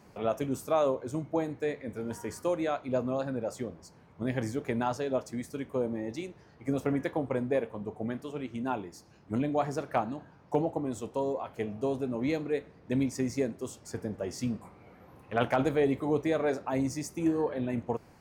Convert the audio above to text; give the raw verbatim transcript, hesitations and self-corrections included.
Relato Ilustrado es un puente entre nuestra historia y las nuevas generaciones, un ejercicio que nace del Archivo Histórico de Medellín y que nos permite comprender con documentos originales y un lenguaje cercano cómo comenzó todo aquel dos de noviembre de mil seiscientos setenta y cinco. El alcalde Federico Gutiérrez ha insistido en la importancia